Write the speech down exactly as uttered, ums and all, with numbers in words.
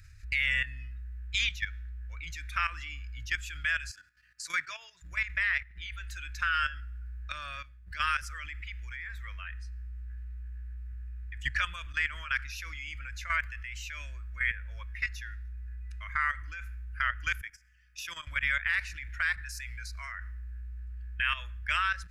in Egypt, or Egyptology, Egyptian medicine. So it goes way back, even to the time of God's early people, the Israelites. If you come up later on, I can show you even a chart that they showed where, or a picture, or hieroglyph, hieroglyphics, showing where they are actually practicing this art. Now, God's